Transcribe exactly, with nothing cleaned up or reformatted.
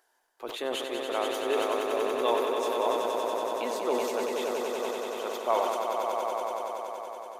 Po ciężkiej pracy oddał nowy dzwon i znów zamieszał przed pałac.